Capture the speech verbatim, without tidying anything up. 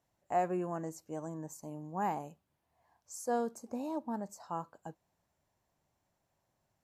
everyone is feeling the same way. So today I want to talk about